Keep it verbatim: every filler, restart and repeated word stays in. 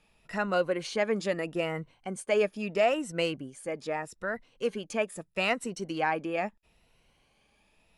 "Come over to Scheveningen again and stay a few days, maybe," said Jasper, "if he takes a fancy to the idea."